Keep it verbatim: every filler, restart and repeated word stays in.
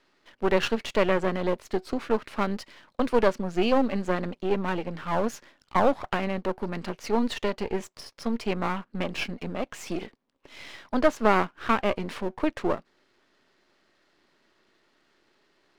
wo der Schriftsteller seine letzte Zuflucht fand und wo das Museum in seinem ehemaligen Haus auch eine Dokumentationsstätte ist zum Thema Menschen im Exil. Und das war H R Info Kultur.